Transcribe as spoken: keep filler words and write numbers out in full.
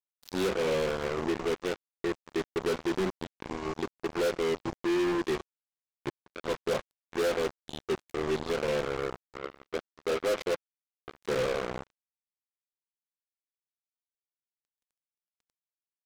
dire euh, où elle va dire des problèmes de monde, les problèmes de dos, des problèmes verts qui peuvent venir euh, vers tout à vache. Donc, euh,